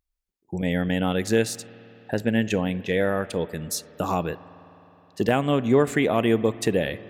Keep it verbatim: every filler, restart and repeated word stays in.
who may or may not exist, has been enjoying J R R Tolkien's The Hobbit. To download your free audiobook today,